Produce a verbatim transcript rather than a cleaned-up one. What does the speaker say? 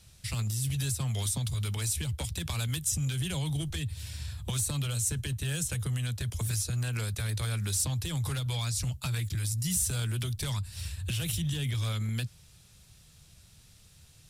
dix-huit décembre au centre de Bressuire porté par la médecine de ville regroupée au sein de la C P T S, la communauté professionnelle territoriale de santé, en collaboration avec le S D I S. Le docteur Jacques Liègre,